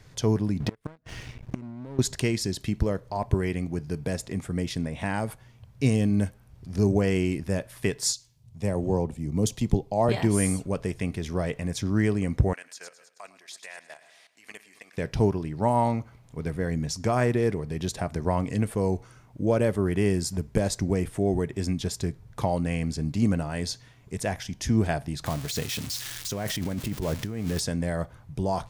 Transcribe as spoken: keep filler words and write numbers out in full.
totally different. In most cases, people are operating with the best information they have in the way that fits their worldview. Most people are yes. doing what they think is right, and it's really important to understand that. Even if you think they're totally wrong, or they're very misguided, or they just have the wrong info, whatever it is, the best way forward isn't just to call names and demonize. It's actually to have these conversations. So actually when people are doing this and they're block